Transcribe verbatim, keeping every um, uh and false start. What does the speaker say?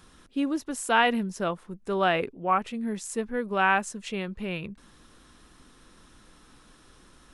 He was beside himself with delight, watching her sip her glass of champagne.